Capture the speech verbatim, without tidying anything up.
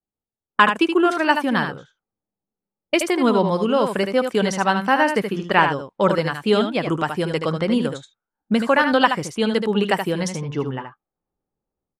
Artículos relacionados. Este nuevo módulo ofrece opciones avanzadas de filtrado, ordenación y agrupación de contenidos, mejorando la gestión de publicaciones en Joomla.